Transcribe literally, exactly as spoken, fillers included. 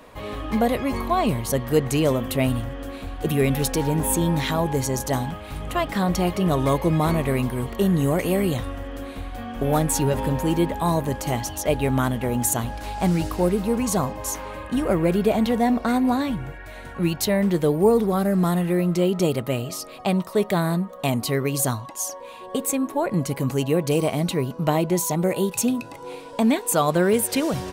But it requires a good deal of training. If you're interested in seeing how this is done, try contacting a local monitoring group in your area. Once you have completed all the tests at your monitoring site and recorded your results, you are ready to enter them online. Return to the World Water Monitoring Day database and click on Enter Results. It's important to complete your data entry by December eighteenth, and that's all there is to it.